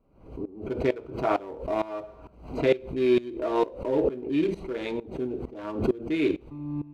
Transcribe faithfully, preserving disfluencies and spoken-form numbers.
potato, potato. Uh, take the uh, open E string, tune it down to a D.